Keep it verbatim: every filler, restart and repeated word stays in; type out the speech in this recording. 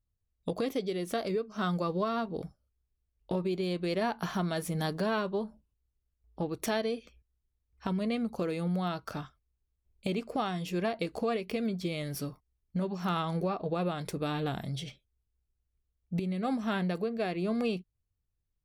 okwetegyereza eby'obuhangwa bwabo obireebera aha mazina gaabo, obutare hamwe n'emikoro y'omwaka erikwanjura ekworeka emigyenzo n'obuhangwa obw'abantu b'Arangi. Biine n'omuhanda gw'egaari y'omwika